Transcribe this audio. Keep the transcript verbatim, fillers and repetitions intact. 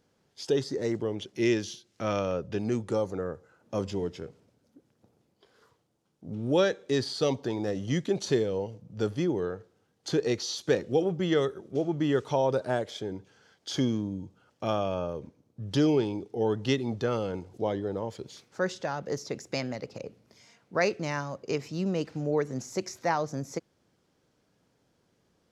Stacey Abrams is uh, the new governor of Georgia. What is something that you can tell the viewer to expect? What would be your what would be your call to action to uh, doing or getting done while you're in office? First job is to expand Medicaid. Right now, if you make more than six thousand